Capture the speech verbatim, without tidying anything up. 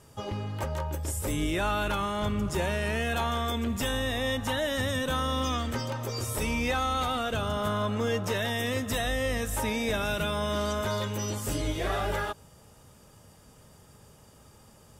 Siya Ram Jai Ram Jai Jai Ram, Siya Ram Jai Jai Siya Ram, Siya Ram.